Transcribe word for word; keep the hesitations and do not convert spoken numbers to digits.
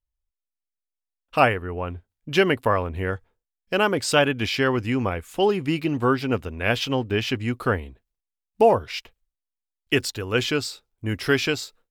Hi everyone, Jim McFarland here, and I'm excited to share with you my fully vegan version of the national dish of Ukraine, borscht. It's delicious, nutritious,